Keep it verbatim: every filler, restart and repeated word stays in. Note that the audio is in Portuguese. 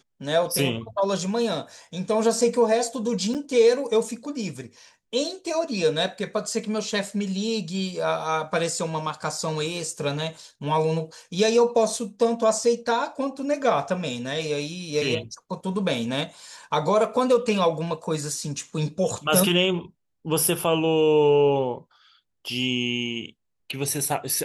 né? Eu tenho Sim. duas aulas de manhã. Então, eu já sei que o resto do dia inteiro eu fico livre. Em teoria, né? Porque pode ser que meu chefe me ligue, a, a, aparecer uma marcação extra, né? Um aluno. E aí eu posso tanto aceitar quanto negar também, né? E aí, e aí Sim. tipo, tudo bem, né? Agora, quando eu tenho alguma coisa assim, tipo, Mas importante. que nem você falou de que você sabe,